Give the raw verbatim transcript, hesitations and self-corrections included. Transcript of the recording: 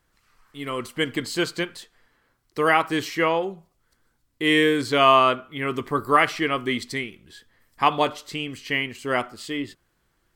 you know, it's been consistent throughout this show is, uh, you know, the progression of these teams. How much teams change throughout the season.